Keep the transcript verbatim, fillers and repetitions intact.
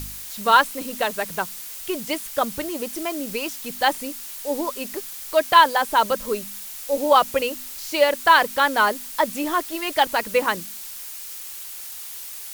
ਵਿਸ਼ਵਾਸ ਨਹੀਂ ਕਰ ਸਕਦਾ ਕੀ ਜਿਸ ਕੰਪਨੀ ਵਿੱਚ ਮੈਂ ਨਿਵੇਸ਼ ਕੀਤਾ ਸੀ ਉਹ ਇੱਕ ਘੁਟਾਲਾ ਸਾਬਤ ਹੋਈ। ਉਹ ਆਪਣੇ ਸ਼ੇਅਰਧਾਰਕਾਂ ਨਾਲ ਅਜਿਹਾ ਕਿਵੇਂ ਕਰ ਸਕਦੇ ਹਨ?